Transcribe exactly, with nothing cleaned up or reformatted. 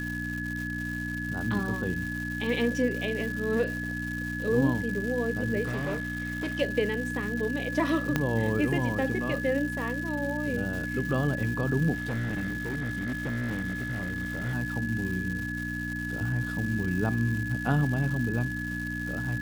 làm gì ờ, có tiền. Em em chưa em em ừ, ừ thì đúng rồi, lúc đấy chỉ có tiết kiệm tiền ăn sáng bố mẹ cho. Đúng rồi, thì đúng rồi. Chỉ tao tiết đó, kiệm tiền ăn sáng thôi. Là, lúc đó là em có đúng một trăm ngàn trong túi, mà chỉ biết trăm ngàn cái thời cỡ hai không một không cỡ hai không một lăm, à không phải hai không một lăm, cỡ hai